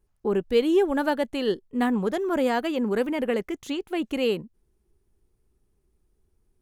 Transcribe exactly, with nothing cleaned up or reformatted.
ஒரு பெரிய உணவகத்தில் நான் முதன்முறையாக என் உறவினர்களுக்கு ட்ரீட் வைக்கிறேன்.